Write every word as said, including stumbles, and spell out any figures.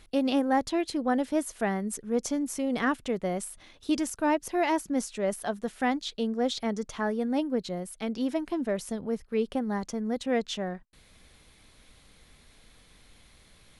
In a letter to one of his friends written soon after this, he describes her as mistress of the French, English, and Italian languages, and even conversant with Greek and Latin literature.